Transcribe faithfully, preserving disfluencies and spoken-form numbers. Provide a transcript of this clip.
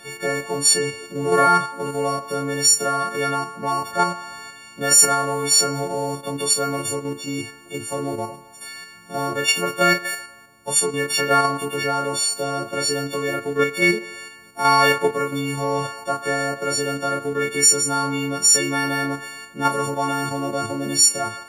Konci úhra odvolat ministra Jana Mládka. Dnes ráno jsem ho o tomto svém rozhodnutí informoval. Ve čtvrtek osobně předám tuto žádost prezidentovi republiky a jako prvního také prezidenta republiky seznámím se jménem navrhovaného nového ministra.